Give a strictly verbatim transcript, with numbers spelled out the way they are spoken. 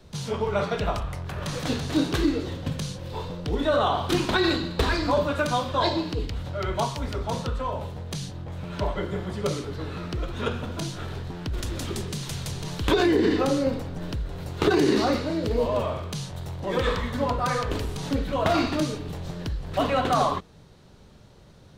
올라가자. 보이잖아. 카운터 쳐, 카운터. 야, 왜 막고 있어? 카운터 쳐. 아, 내 무지가 왜 저거. 어, 들어가 따라가고. 들어가. 어디 갔다?